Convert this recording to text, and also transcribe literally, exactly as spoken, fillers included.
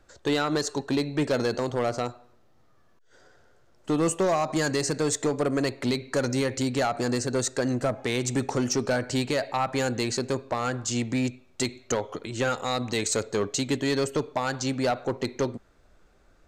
तो यहाँ मैं इसको क्लिक भी कर देता हूँ थोड़ा सा। तो दोस्तों आप यहाँ देख सकते हो इसके ऊपर मैंने क्लिक कर दिया, ठीक है। आप यहाँ देख सकते हो इसका इनका पेज भी खुल चुका है, ठीक है। आप यहाँ देख सकते हो पाँच जी बी टिकटॉक, यहाँ आप देख सकते हो, ठीक है। तो ये दोस्तों पाँच जी बी आपको टिकटॉक